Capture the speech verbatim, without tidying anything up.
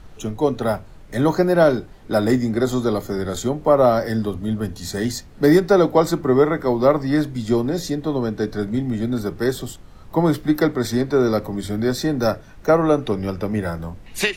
En contra, en lo general, la Ley de Ingresos de la Federación para el dos mil veintiséis, mediante la cual se prevé recaudar diez billones ciento noventa y tres mil millones de pesos, como explica el presidente de la Comisión de Hacienda, Carlos Antonio Altamirano. Sí.